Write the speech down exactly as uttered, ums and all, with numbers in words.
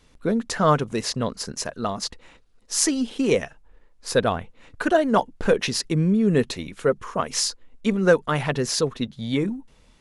Growing tired of this nonsense at last, "See here," said I, "could I not purchase immunity for a price, even though I had assaulted you?"